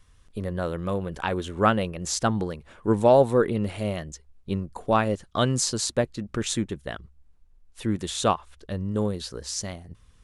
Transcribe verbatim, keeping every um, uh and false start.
In another moment, I was running and stumbling, revolver in hand, in quiet, unsuspected pursuit of them, through the soft and noiseless sand.